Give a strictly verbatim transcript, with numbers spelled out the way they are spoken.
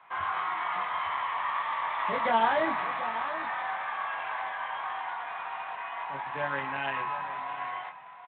Hey guys. Hey guys. That's very nice.